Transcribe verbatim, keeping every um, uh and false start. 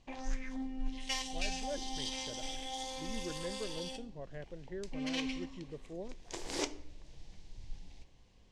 Why, bless me, said I. Do you remember, Linton, what happened here when I was with you before?